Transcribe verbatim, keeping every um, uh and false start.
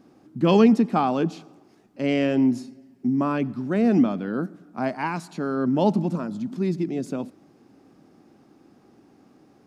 going to college, and my grandmother, I asked her multiple times, would you please get me a cell phone?